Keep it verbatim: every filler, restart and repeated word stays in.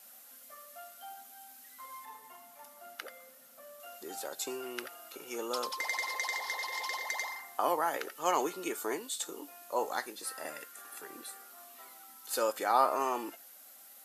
This our team. Can heal up. Alright. Hold on. We can get friends too. Oh, I can just add friends. So if y'all um